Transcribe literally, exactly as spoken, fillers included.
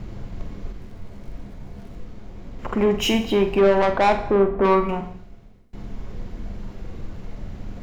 Включите геолокацию тоже.